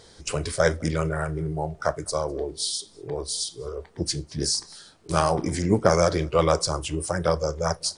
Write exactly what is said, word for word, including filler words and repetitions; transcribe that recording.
twenty-five billion naira minimum capital was, was uh, put in place. Now, if you look at that in dollar terms, you will find out that that